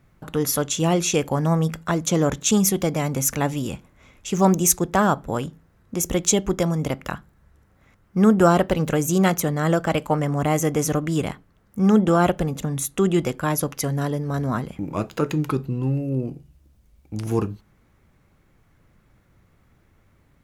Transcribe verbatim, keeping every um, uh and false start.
impactul social și economic al celor cinci sute de ani de sclavie și vom discuta apoi despre ce putem îndrepta. Nu doar printr-o zi națională care comemorează dezrobirea, nu doar printr-un studiu de caz opțional în manuale. Atâta timp cât nu vorbim